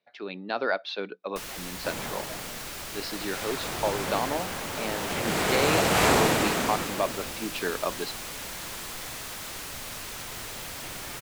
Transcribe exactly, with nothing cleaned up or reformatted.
to another episode of Opinion Central. This is your host, Paul O'Donnell, and today we'll be talking about the future of this